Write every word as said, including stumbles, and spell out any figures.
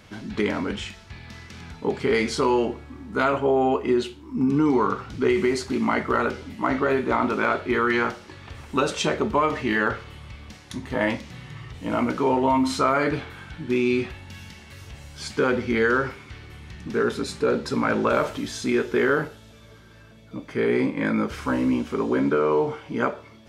damage. Okay, so that hole is newer. They basically migrated, migrated down to that area. Let's check above here. Okay, and I'm going to go alongside the stud here. There's a stud to my left. You see it there. Okay, and the framing for the window. Yep.